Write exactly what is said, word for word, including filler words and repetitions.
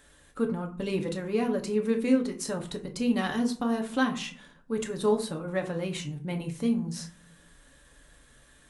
Could not believe it a reality revealed itself to Bettina as by a flash, which was also a revelation of many things.